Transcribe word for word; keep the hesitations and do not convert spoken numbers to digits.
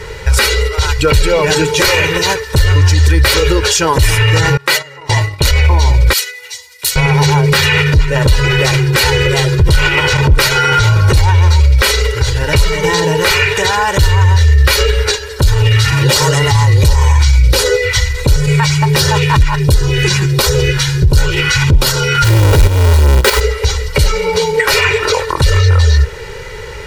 Yo, yo, yo, yo, Gucci Trick Productions.